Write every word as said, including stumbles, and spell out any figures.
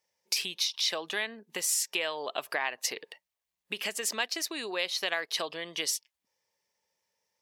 teach children the skill of gratitude. Because as much as we wish that our children just